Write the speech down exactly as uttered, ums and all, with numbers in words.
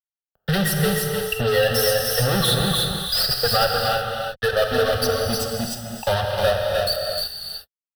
Sistematik, sistematik,